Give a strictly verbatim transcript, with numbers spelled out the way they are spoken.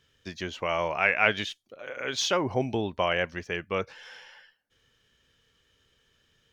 as well. I, I just uh, so humbled by everything, but